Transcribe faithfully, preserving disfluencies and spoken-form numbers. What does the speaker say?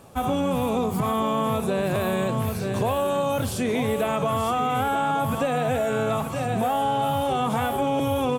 ابو فاضل خورشید ابا عبدالله